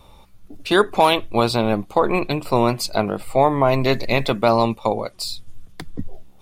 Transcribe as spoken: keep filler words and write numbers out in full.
Pierpont was an important influence on reform-minded antebellum poets.